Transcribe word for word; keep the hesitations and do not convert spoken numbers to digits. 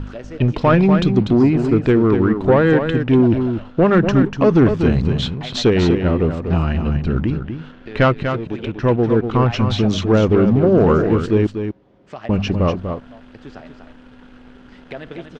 inclining to the belief that they were required to do one or two other things, say out of nine and thirty, calculated to trouble their consciences rather more if they much about